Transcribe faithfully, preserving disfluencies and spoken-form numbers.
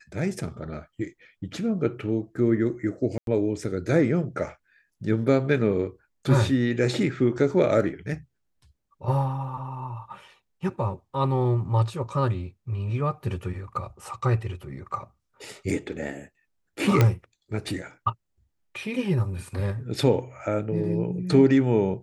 だいさんかな。いちばんが東京、よ横浜、大阪、だいよんか。よんばんめの都はい。市らしい風格はあるよね。ああ、やっぱ、あの、街はかなり賑わってるというか、栄えてるというか。えっとね、綺麗、はい。街が。あ、綺麗なんですね。そう、あえの、通え。りも